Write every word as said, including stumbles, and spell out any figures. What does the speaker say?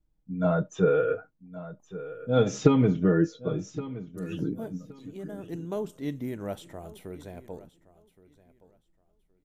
not uh not uh no, some is very spicy. Some is very spicy. You know, in most Indian restaurants, for example,